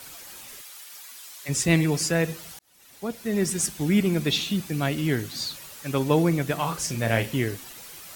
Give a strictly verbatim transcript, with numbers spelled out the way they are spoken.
And Samuel said, "What then is this bleating of the sheep in my ears, and the lowing of the oxen that I hear?"